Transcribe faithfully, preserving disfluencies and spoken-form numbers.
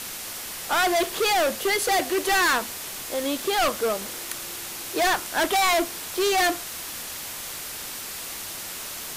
Oh, they killed. Trish said, good job. And he killed them. Yep, okay. See ya.